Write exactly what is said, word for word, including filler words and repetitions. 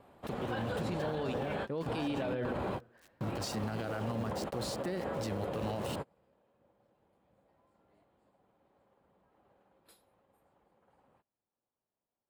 ところもとても多い。大きいラベル。昔ながらの町として地元の人